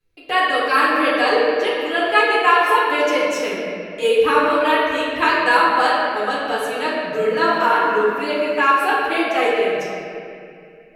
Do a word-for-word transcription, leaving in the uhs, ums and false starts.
एकटा दोकान भेटल जे पुरनका किताब सब बेचैत छै। एहिठाम हमरा ठीक ठाक दाम पर हमर पसिनक दुर्लभ आ लोकप्रिय किताब सब भेटि जाइत अछि।